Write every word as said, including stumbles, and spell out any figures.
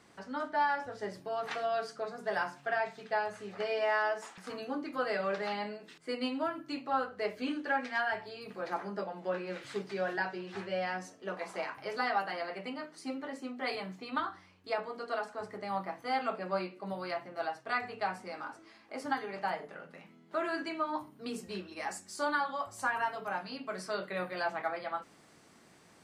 Las notas, los esbozos, cosas de las prácticas, ideas, sin ningún tipo de orden, sin ningún tipo de filtro ni nada aquí, pues apunto con boli, sucio, lápiz, ideas, lo que sea. Es la de batalla, la que tengo siempre, siempre ahí encima y apunto todas las cosas que tengo que hacer, lo que voy, cómo voy haciendo las prácticas y demás. Es una libreta del trote. Por último, mis Biblias. Son algo sagrado para mí, por eso creo que las acabé llamando